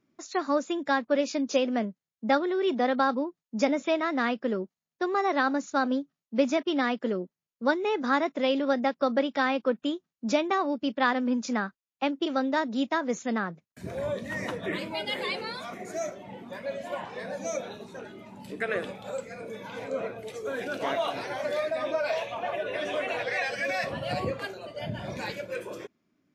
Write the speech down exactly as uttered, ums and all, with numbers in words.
రాష్ట్ర housing corporation chairman Davuluri Dorababu, Janasena నాయకులు Tummala Ramaswamy, BJP నాయకులు వందే భారత్ రైలు వద్ద కొబ్బరికాయ కొట్టి జెండా ఊపి ప్రారంభించిన ఎంపీ వంగ గీతా విశ్వనాథ్.